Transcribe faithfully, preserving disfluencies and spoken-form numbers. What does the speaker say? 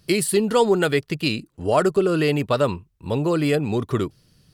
ఈ సిండ్రోమ్ ఉన్న వ్యక్తికి వాడుకలో లేని పదం మంగోలియన్ మూర్ఖుడు.